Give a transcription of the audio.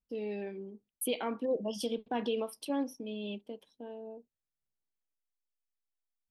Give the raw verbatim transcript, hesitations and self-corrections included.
que c'est un peu, bah, je dirais pas Game of Thrones, mais peut-être... euh,